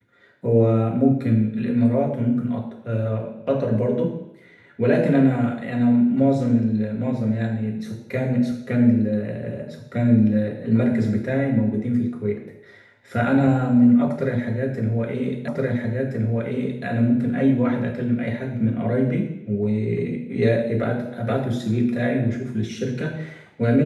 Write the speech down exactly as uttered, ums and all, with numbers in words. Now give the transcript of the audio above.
هو ممكن الإمارات وممكن قط- آه، قطر برضو. ولكن أنا أنا معظم ال- معظم يعني سكان سكان ال- سكان ال- المركز بتاعي موجودين في الكويت. فأنا من أكتر الحاجات اللي هو إيه أكتر الحاجات اللي هو إيه أنا ممكن أي واحد أكلم أي حد من قرايبي ويبعت أبعت له السي في بتاعي ويشوف للشركة ويعمل